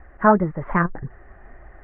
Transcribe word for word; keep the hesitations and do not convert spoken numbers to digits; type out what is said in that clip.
How does this happen?